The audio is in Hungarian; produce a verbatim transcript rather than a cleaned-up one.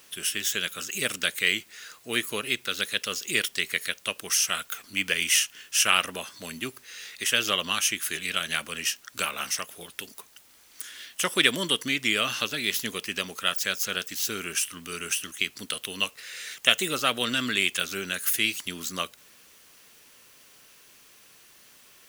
részének az érdekei olykor épp ezeket az értékeket tapossák mibe is, sárba mondjuk, és ezzel a másik fél irányában is gálánsak voltunk. Csak hogy a mondott média az egész nyugati demokráciát szereti szőröstül-bőröstül képmutatónak, tehát igazából nem létezőnek, fake newsnak,